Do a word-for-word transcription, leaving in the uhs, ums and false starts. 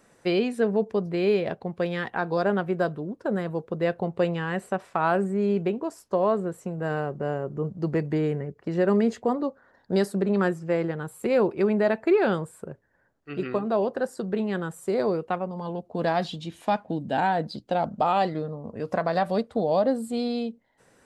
vez eu vou poder acompanhar, agora na vida adulta, né? Vou poder acompanhar essa fase bem gostosa, assim, da, da- do, do bebê, né? Porque geralmente quando minha sobrinha mais velha nasceu, eu ainda era criança. E Uhum. quando a outra sobrinha nasceu, eu estava numa loucuragem de faculdade, trabalho. no- Eu trabalhava oito horas e